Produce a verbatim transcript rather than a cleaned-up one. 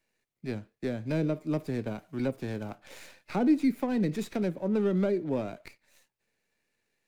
Yeah, yeah. No, love love to hear that. We love to hear that. How did you find it? Just kind of on the remote work.